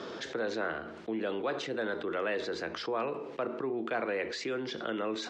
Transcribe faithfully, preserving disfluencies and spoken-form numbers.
expressar un llenguatge de naturalesa sexual per provocar reaccions en els